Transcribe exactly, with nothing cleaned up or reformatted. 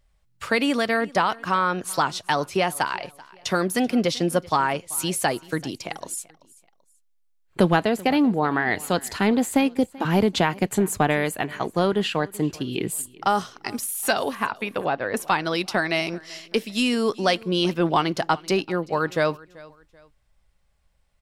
prettylitter.com slash LTSI. Terms and conditions apply. See site for details. The weather's getting warmer, so it's time to say goodbye to jackets and sweaters and hello to shorts and tees. Oh, I'm so happy the weather is finally turning. If you, like me, have been wanting to update your wardrobe,